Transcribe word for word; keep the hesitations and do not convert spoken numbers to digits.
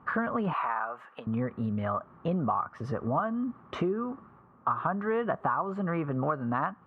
currently have in your email inbox? Is it one, two, a hundred, a thousand, or even more than that?